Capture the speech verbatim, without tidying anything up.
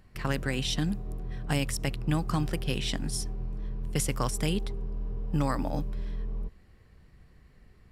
Calibration: I expect no complications. Physical state: normal.